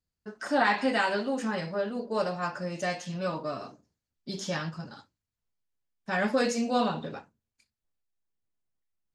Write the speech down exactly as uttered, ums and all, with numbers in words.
克莱佩达的路上也会路过的话，可以再停留个一天，可能反正会经过嘛，对吧？